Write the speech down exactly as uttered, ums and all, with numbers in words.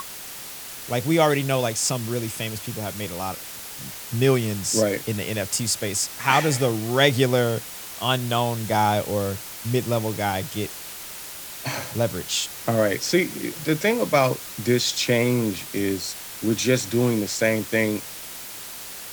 Like, we already know, like, some really famous people have made a lot of millions right. in the N F T space. How does the regular unknown guy or mid-level guy get leverage? All right. See, the thing about this change is we're just doing the same thing